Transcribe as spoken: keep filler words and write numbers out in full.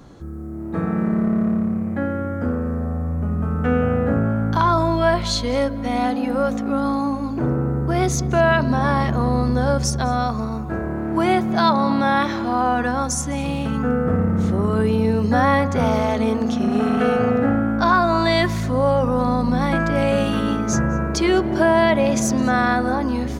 I'll worship at your throne, whisper my own love song. With all my heart I'll sing for you, my dad and king. I'll live for all my days to put a smile on your